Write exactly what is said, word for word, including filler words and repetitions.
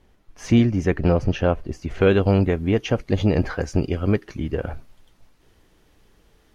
Ziel dieser Genossenschaft ist die Förderung der wirtschaftlichen Interessen ihrer Mitglieder.